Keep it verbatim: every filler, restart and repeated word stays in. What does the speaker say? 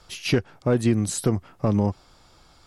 В две тысячи одиннадцатом оно